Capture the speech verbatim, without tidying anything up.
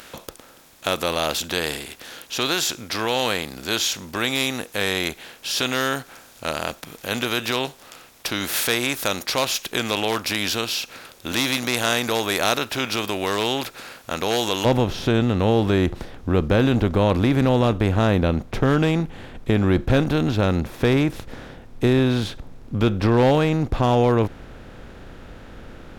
at the last day. So this drawing, this bringing a sinner, uh, individual to faith and trust in the Lord Jesus, leaving behind all the attitudes of the world and all the love of sin and all the rebellion to God, leaving all that behind and turning in repentance and faith, is the drawing power of